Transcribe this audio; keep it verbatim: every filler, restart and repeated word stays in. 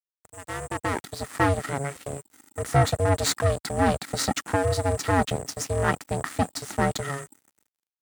That was afraid of her nephew, and thought it more discreet to wait for such crumbs of intelligence as he might think fit to throw to her.